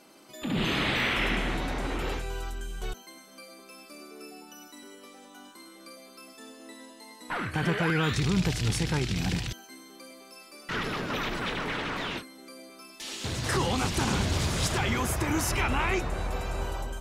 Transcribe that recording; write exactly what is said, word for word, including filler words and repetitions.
戦いは自分たちの世界である。こうなったら機体を捨てるしかない。